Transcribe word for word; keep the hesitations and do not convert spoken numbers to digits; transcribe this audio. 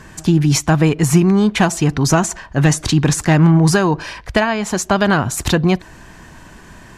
výstavy Zimní čas je tu zas ve Stříbrském muzeu, která je sestavena z předmětů